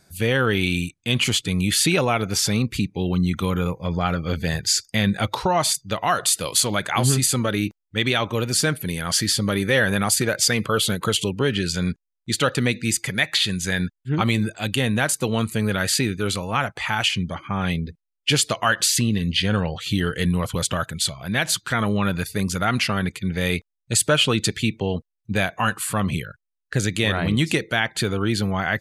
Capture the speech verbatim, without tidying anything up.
very interesting. You see a lot of the same people when you go to a lot of events and across the arts, though. So like I'll mm-hmm. see somebody, maybe I'll go to the symphony and I'll see somebody there, and then I'll see that same person at Crystal Bridges, and you start to make these connections. And mm-hmm. I mean, again, that's the one thing that I see, that there's a lot of passion behind just the art scene in general here in Northwest Arkansas. And that's kind of one of the things that I'm trying to convey, especially to people that aren't from here. Because again, right. when you get back to the reason why I